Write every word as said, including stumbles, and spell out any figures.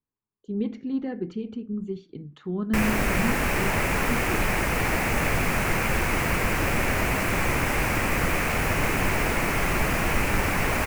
Die Mitglieder betätigen sich in Turnen, Tennis und Fußball.